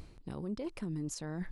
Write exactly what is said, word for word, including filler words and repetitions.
No one did come in, sir.